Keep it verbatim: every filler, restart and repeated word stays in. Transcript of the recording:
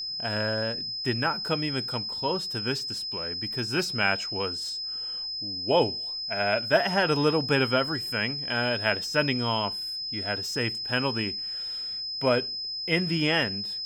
uh, did not come even come close to this display, because this match was, whoa. Uh, that had a little bit of everything. Uh, it had a sending off. You had a safe penalty. But in the end,